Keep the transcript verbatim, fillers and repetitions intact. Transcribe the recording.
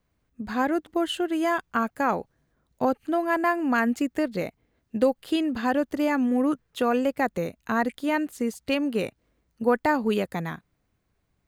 ᱵᱷᱟᱨᱚᱛᱵᱚᱨᱥᱚ ᱨᱮᱭᱟᱜ ᱟᱸᱠᱟᱣ ᱚᱛᱱᱚᱜ ᱟᱱᱟᱜ ᱢᱟᱱᱪᱤᱛᱟᱹᱨ ᱨᱮ ᱫᱚᱠᱷᱤᱱ ᱵᱷᱟᱨᱚᱛ ᱨᱮᱭᱟᱜ ᱢᱩᱲᱩᱫ ᱪᱚᱞ ᱞᱮᱠᱟᱛᱮ ᱟᱨᱠᱤᱭᱟᱱ ᱥᱤᱥᱴᱮᱢ ᱜᱮ ᱜᱚᱴᱟ ᱦᱩᱭ ᱟᱠᱟᱱᱟ ᱾